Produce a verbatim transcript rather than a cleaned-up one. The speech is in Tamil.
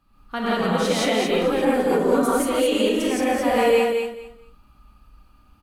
அந்த மனுஷன்